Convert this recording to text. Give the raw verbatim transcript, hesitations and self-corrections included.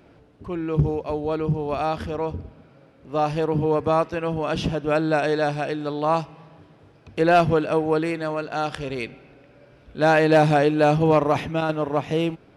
كله أوله وآخره ظاهره وباطنه، وأشهد أن لا إله إلا الله إله الأولين والآخرين، لا إله إلا هو الرحمن الرحيم.